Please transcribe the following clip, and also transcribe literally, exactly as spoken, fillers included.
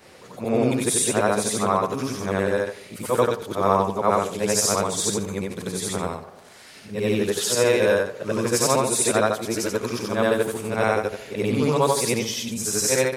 Comunidade Nacional da Cruz Vermelha e Foca de Portugal no auge da décima do sublinhamento internacional. E a terceira, a legalização da Sociedade Portuguesa da Cruz Vermelha foi fundada em mil novecentos e dezassete